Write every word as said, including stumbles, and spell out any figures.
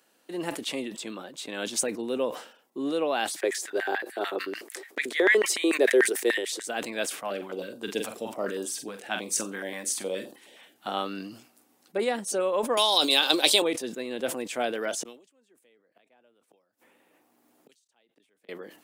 I didn't have to change it too much, you know, it's just like little little aspects to that. Um, but guaranteeing that there's a finish, is, I think that's probably where the, the difficult part is with having some variance to it. Um, but yeah, so overall, I mean, I, I can't wait to, you know, definitely try the rest of them. Which one's your favorite? Like, out of the four, which type is your favorite?